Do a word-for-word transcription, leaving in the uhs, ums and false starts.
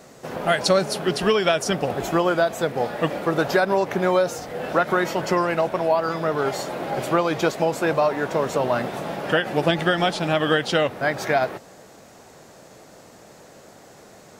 All right, so it's, it's really that simple. It's really that simple. For the general canoeist, recreational touring, open water and rivers, it's really just mostly about your torso length. Great. Well, thank you very much and have a great show. Thanks, Scott.